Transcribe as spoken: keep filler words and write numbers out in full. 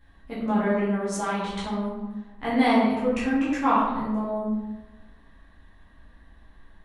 it muttered in a resigned tone, and then it would turn to trot and moan,